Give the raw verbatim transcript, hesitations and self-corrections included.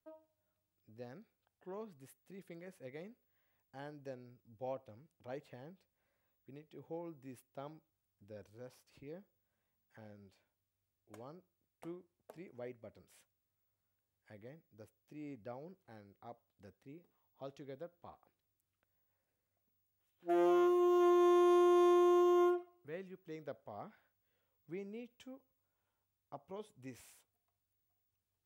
Then close these three fingers again, and then bottom right hand. We need to hold this thumb, the rest here, and one, two, three white buttons. Again the three down and up, the three all together, pa. While you playing the pa, we need to approach this